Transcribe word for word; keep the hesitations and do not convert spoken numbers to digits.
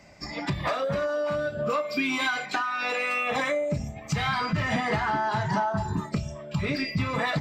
गोपियां तारे हैं, चांद है राधा, फिर क्यों है